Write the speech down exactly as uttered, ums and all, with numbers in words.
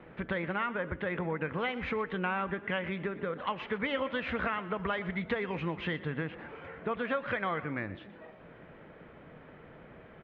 tegenaan. We hebben tegenwoordig lijmsoorten. Nou, dan krijg je de, de, als de wereld is vergaan, dan blijven die tegels nog zitten. Dus dat is ook geen argument.